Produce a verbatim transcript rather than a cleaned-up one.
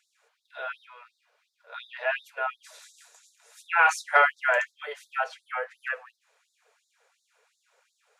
Uh, I have now fast hard drive with fast hard drive.